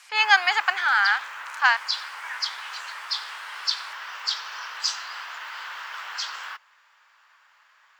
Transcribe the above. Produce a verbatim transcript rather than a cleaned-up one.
พี่เงินไม่ใช่ปัญหาค่ะ